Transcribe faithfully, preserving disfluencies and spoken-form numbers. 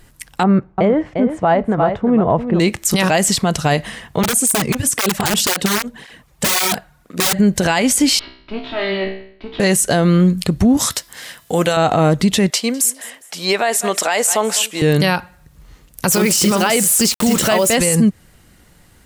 Am elften zweiten war Tomino aufgelegt zu ja. dreißig mal drei. Und das ist eine übelst geile Veranstaltung. Da werden dreißig D Js ähm, gebucht oder äh, D J-Teams, die jeweils nur drei Songs spielen. Ja. Also wirklich die drei, sich gut die drei besten